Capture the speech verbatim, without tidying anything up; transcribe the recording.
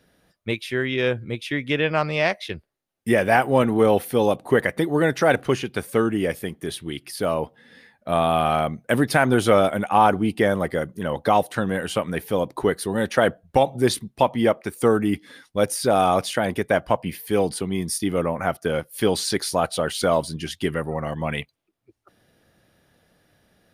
make sure you make sure you get in on the action. Yeah, that one will fill up quick. I think we're going to try to push it to thirty, I think, this week. So um, every time there's a, an odd weekend, like a, you know, a golf tournament or something, they fill up quick. So we're going to try to bump this puppy up to thirty. Let's, uh, let's try and get that puppy filled so me and Steve-O don't have to fill six slots ourselves and just give everyone our money.